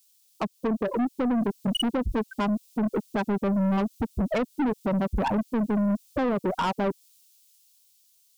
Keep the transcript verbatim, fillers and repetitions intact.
Aufgrund der Umstellung des Computerprogramms sind es darüber hinaus bis zum elften Dezember für Einzelne steuerbearbeitet